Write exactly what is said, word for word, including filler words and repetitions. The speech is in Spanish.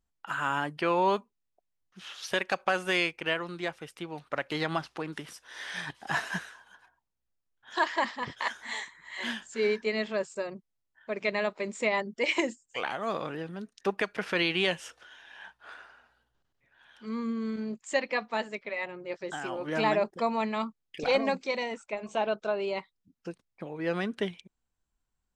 Ah, yo ser capaz de crear un día festivo para que haya más puentes. Sí, tienes razón, porque no lo pensé antes. Claro, obviamente. ¿Tú qué preferirías? Mm, ser capaz de crear un día Ah, festivo, claro, obviamente. cómo no. ¿Quién no Claro, quiere descansar otro día? pues, obviamente.